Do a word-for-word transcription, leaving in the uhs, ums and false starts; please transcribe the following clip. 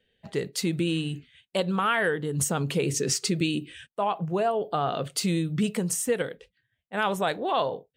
to be admired in some cases, to be thought well of, to be considered. And I was like, whoa,